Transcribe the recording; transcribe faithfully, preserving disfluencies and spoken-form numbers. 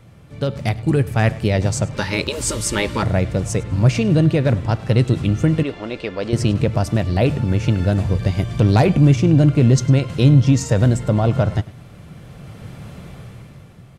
तब accurate fire किया जा सकता है इन सब स्नाइपर राइफल से। मशीन गन की अगर बात करें तो इन्फेंट्री होने की वजह से इनके पास में लाइट मशीन गन होते हैं, तो लाइट मशीन गन के लिस्ट में एन जी सेवन इस्तेमाल करते हैं।